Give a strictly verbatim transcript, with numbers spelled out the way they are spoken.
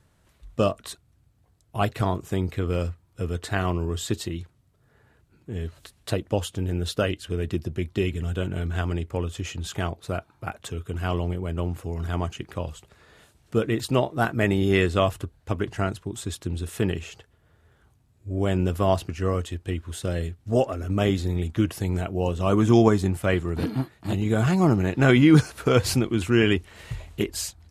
But I can't think of a of a town or a city. You know, take Boston in the States where they did the big dig, and I don't know how many politicians' scalps that, that took and how long it went on for and how much it cost. But it's not that many years after public transport systems are finished when the vast majority of people say, what an amazingly good thing that was. I was always in favour of it. And you go, hang on a minute. No, you were the person that was really... It's